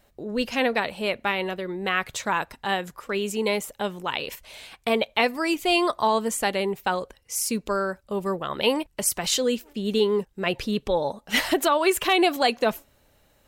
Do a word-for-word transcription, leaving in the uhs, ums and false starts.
we kind of got hit by another Mack truck of craziness of life. And everything all of a sudden felt super overwhelming, especially feeding my people. That's always kind of like the